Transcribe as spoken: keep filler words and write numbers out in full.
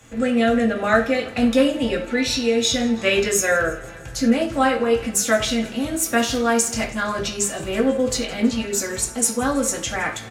known in the market and gain the appreciation they deserve. To make lightweight construction and specialized technologies available to end users, as well as attract